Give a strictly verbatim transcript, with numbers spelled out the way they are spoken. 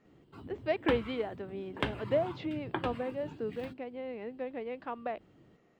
That's very crazy lah to me. A day trip from Vegas to Grand Canyon and then Grand Canyon come back.